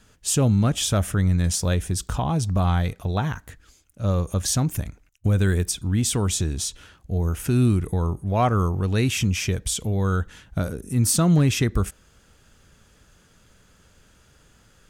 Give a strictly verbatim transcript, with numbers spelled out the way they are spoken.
So much suffering in this life is caused by a lack of, of something, whether it's resources or food or water or relationships or uh, in some way, shape, or form.